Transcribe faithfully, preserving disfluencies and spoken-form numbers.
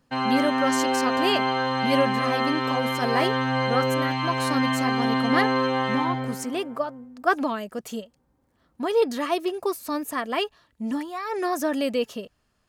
मेरो प्रशिक्षकले मेरो ड्राइभिङ कौशललाई रचनात्मक समीक्षा गरेकोमा म खुसीले गदगद भएको थिएँ। मैले ड्राइभिङको संसारलाई नयाँ नजरले देखेँ।